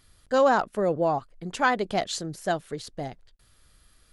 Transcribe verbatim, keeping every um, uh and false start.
Go out for a walk and try to catch some self-respect.